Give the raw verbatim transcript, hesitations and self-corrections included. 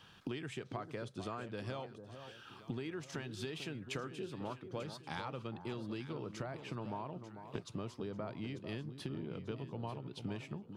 Leadership podcast designed to help leaders transition churches and marketplace out of an illegal attractional model that's mostly about you into a biblical model that's missional.